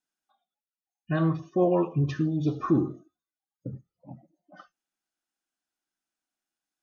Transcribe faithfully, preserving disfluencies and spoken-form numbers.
and fall into the pool.